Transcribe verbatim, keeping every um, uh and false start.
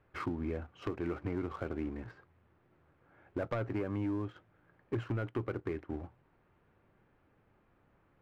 lluvia sobre los negros jardines. La patria, amigos, es un acto perpetuo.